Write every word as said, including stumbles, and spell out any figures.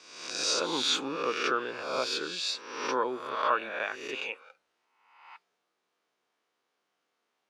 A swoop of German hussars drove the party back to camp.